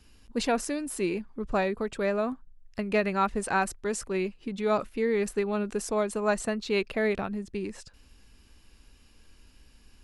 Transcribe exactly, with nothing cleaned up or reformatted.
"We shall soon see," replied Corchuelo, and getting off his ass briskly, he drew out furiously one of the swords the licentiate carried on his beast.